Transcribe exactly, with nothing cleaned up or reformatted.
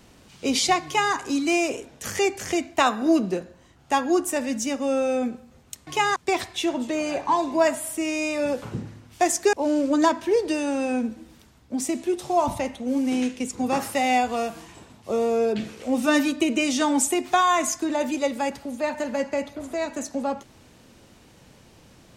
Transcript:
Et chacun, il est très très taroud. Taroud, ça veut dire euh, chacun perturbé, angoissé, euh, parce que on n'a plus de, on sait plus trop en fait où on est, qu'est-ce qu'on va faire. Euh, euh, on veut inviter des gens, on ne sait pas. Est-ce que la ville, elle va être ouverte, elle va pas être ouverte. Est-ce qu'on va